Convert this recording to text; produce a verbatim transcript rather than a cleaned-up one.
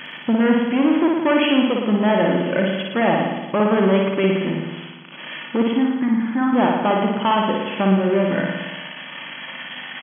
The most beautiful portions of the meadows are spread over lake basins, which have been filled up by deposits from the river.